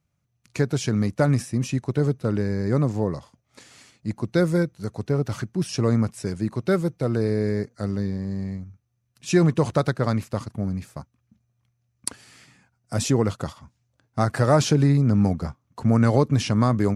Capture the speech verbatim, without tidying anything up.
קטע של מיטל ניסים, שהיא כותבת על יונה וולך. היא כותבת, זה כותרת החיפוש שלא יימצא, והיא כותבת על, על שיר מתוך תת הכרה נפתחת כמו מניפה. השיר הולך ככה. ההכרה שלי נמוגה, כמו נרות נשמה ביום